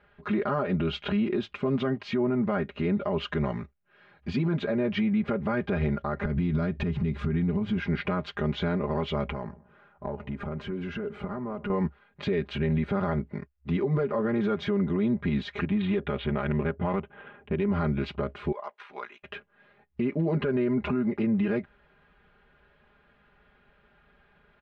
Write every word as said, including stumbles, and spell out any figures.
Die Nuklearindustrie ist von Sanktionen weitgehend ausgenommen. Siemens Energy liefert weiterhin A K W-Leittechnik für den russischen Staatskonzern Rosatom. Auch die französische Framatome zählt zu den Lieferanten. Die Umweltorganisation Greenpeace kritisiert das in einem Report, der dem Handelsblatt vorab vorliegt. E U-Unternehmen trügen indirekt